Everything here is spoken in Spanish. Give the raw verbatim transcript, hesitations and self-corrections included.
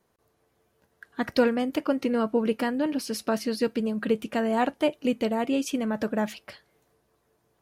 Actualmente continúa publicando en los espacios de opinión crítica de arte, literaria y cinematográfica.